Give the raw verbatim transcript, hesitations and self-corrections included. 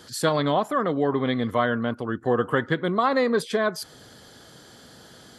Selling author and award-winning environmental reporter Craig Pittman. My name is Chad